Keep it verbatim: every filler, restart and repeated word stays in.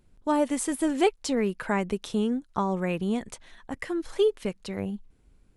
"Why, this is a victory!" cried the king, all radiant. "A complete victory!"